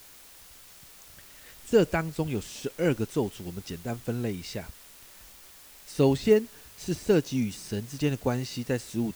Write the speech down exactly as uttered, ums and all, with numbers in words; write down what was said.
这当中有十二个咒诅，我们简单分类一下。首先是涉及与神之间的关系，在十五